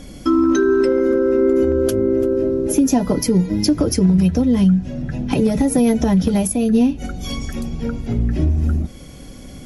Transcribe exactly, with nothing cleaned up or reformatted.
Xin chào cậu chủ, chúc cậu chủ một ngày tốt lành. Hãy nhớ thắt dây an toàn khi lái xe nhé.